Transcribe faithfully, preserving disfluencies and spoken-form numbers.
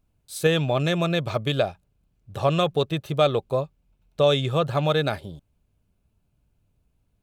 ସେ ମନେ ମନେ ଭାବିଲା, ଧନ ପୋତିଥିବା ଲୋକ, ତ ଇହଧାମରେ ନାହିଁ ।